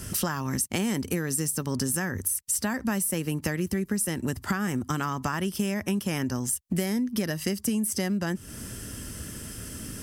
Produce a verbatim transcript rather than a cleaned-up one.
flowers, and irresistible desserts. Start by saving thirty-three percent with Prime on all body care and candles. Then get a fifteen stem bunch.